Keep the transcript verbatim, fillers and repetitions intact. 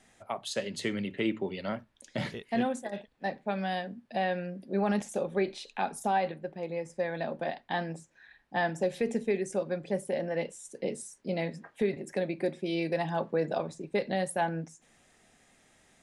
upsetting too many people, you know. And also, like from a, um, we wanted to sort of reach outside of the paleosphere a little bit, and um, so fitter food is sort of implicit in that it's it's you know food that's going to be good for you, going to help with obviously fitness and